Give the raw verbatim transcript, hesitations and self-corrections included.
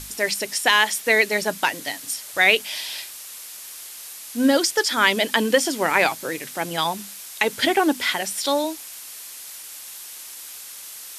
there's success, there, there's abundance, right? Most of the time, and, and this is where I operated from, y'all, I put it on a pedestal